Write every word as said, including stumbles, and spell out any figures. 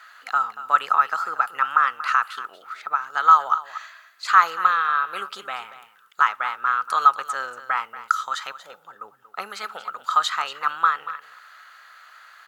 เอ่อบอดี้ออยล์ก็คือแบบน้ำมันทาผิวใช่ป่ะแล้วเราอ่ะใช้มาไม่รู้กี่แบรนด์หลายแบรนด์มากจนเราไปเจอแบรนด์นึงเขาใช้ผงบำรุงเอ้ยไม่ใช่ผงบำรุงเขาใช้น้ำมัน